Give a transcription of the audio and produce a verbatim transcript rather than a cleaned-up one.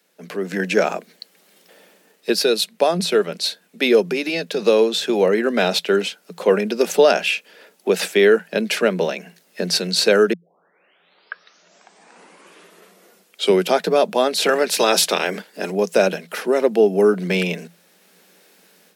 improve your job. It says, bondservants, be obedient to those who are your masters according to the flesh, with fear and trembling, in sincerity. So we talked about bondservants last time, and what that incredible word means.